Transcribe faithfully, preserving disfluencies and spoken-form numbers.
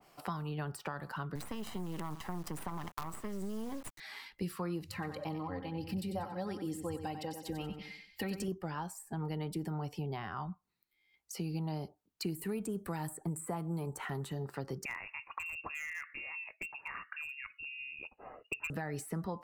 phone. You don't start a conversation. You don't turn to someone else's needs before you've turned inward. And you can do that really easily by just doing three deep breaths. I'm going to do them with you now. So you're going to do three deep breaths and set an intention for the day. Very simple